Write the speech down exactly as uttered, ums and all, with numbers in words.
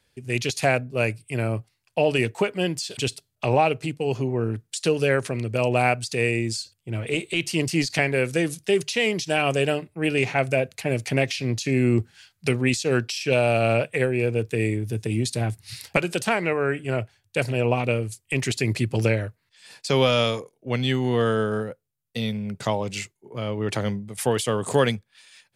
They just had like, you know, all the equipment, just a lot of people who were still there from the Bell Labs days. You know, A T and T's kind of, they've they've changed now. They don't really have that kind of connection to the research uh, area that they that they used to have. But at the time, there were, you know, definitely a lot of interesting people there. So uh, when you were in college, uh, we were talking before we started recording,